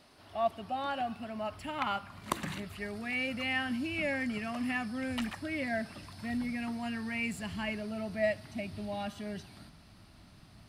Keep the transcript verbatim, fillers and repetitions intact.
off the bottom, put them up top. If you're way down here and you don't have room to clear, then you're going to want to raise the height a little bit, take the washers,